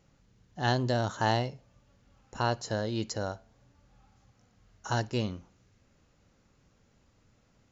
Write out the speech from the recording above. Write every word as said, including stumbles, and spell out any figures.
and I pat it again.